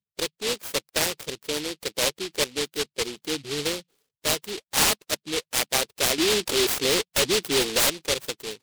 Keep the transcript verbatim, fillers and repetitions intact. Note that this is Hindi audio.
प्रत्येक सप्ताह खर्चों में कटौती करने के तरीके ढूंढें ताकि आप अपने आपातकालीन केस में अधिक योगदान कर सकें।